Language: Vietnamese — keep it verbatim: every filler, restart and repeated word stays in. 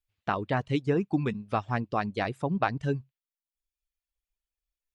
tạo ra thế giới của mình và hoàn toàn giải phóng bản thân.